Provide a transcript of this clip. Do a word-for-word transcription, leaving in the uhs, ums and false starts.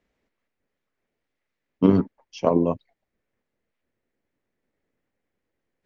مم. ان شاء الله.